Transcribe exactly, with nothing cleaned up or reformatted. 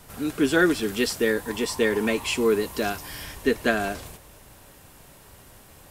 And preservatives are just there are just there to make sure that uh, that the